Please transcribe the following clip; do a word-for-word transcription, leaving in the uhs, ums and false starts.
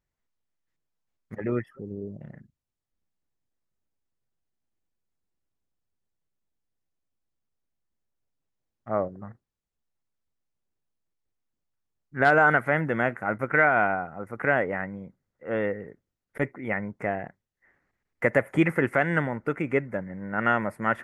ملوش في ال... اه والله. لا لا، انا فاهم دماغك على فكره. على فكره يعني، آه، فك يعني ك... كتفكير في الفن منطقي جدا ان انا ما اسمعش